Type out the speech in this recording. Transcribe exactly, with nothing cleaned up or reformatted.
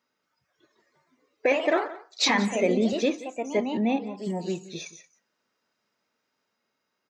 Petro ŝanceliĝis, sed ne moviĝis.